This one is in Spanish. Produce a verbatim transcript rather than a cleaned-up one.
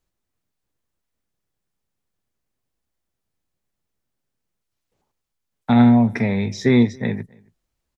Ah, ok, sí, sí.